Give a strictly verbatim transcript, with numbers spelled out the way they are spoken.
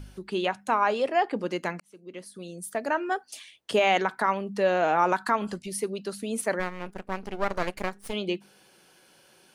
Keyatire, che potete anche seguire su Instagram, che è l'account, uh, l'account più seguito su Instagram per quanto riguarda le creazioni dei